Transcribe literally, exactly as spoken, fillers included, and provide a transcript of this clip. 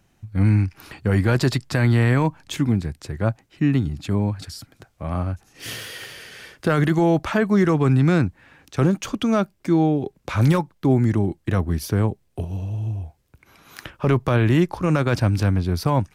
음, 여기가 제 직장이에요. 출근 자체가 힐링이죠. 하셨습니다. 와. 자, 그리고 팔구일오 번님은 저는 초등학교 방역도우미로 일하고 있어요. 오. 하루빨리 코로나가 잠잠해져서